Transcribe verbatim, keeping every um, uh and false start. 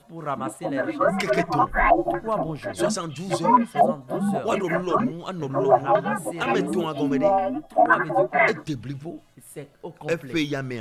pour ramasser les richesses. Pourquoi bonjour? soixante-douze heures. soixante-douze heures. C'est au complet.